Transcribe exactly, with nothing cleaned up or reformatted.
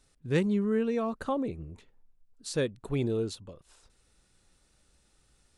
"Then you really are coming," said Queen Elizabeth.